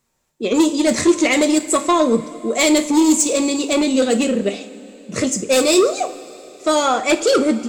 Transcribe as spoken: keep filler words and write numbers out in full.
يعني الا دخلت العمليه التفاوض وانا في نيتي انني انا اللي غادي نربح، دخلت بانانيه، فاكيد هاد